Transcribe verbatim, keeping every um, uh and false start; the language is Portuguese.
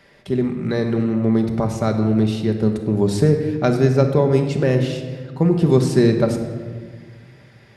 que ele, né, num momento passado não mexia tanto com você, às vezes atualmente mexe. Como que você está